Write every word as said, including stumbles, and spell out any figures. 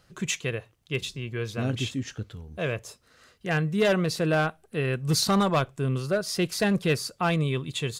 üç kere geçtiği gözlenmiş. Neredeyse üç katı olmuş. Evet. Yani diğer mesela e, The Sun'a baktığımızda seksen kez aynı yıl içerisinde